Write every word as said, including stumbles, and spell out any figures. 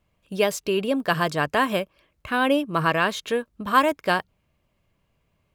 यह स्टेडियम कहा जाता है ठाणे, महाराष्ट्र, भारत का